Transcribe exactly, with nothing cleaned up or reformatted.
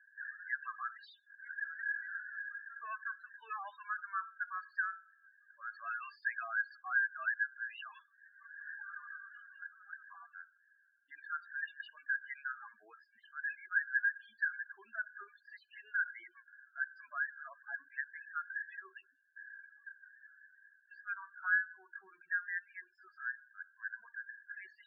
Tun, wieder mehr Leben zu sein. Meine Mutter ist riesig